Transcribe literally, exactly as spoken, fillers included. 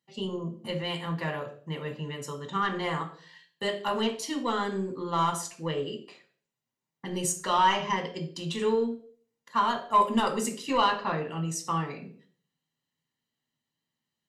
event. I go to networking events all the time now, but I went to one last week and this guy had a digital card. Oh, no, it was a Q R code on his phone.